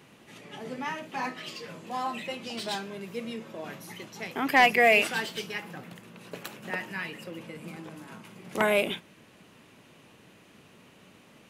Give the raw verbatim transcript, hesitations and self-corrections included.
As a matter of fact, while I'm thinking about it, I'm going to give you cards to take. Okay, great. In case I forget them that night so we can hand them out. Right.